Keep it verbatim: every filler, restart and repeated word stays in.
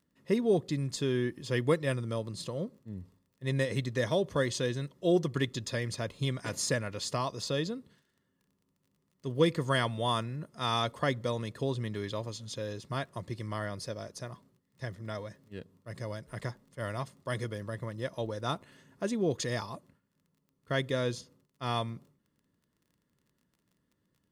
He walked into – so he went down to the Melbourne Storm mm. and in there he did their whole preseason. All the predicted teams had him at centre to start the season. The week of round one, uh, Craig Bellamy calls him into his office and says, mate, I'm picking Marion Seve at centre. Came from nowhere. Yeah. Branko went, okay, fair enough. Branko being Branko went, yeah, I'll wear that. As he walks out, Craig goes, um,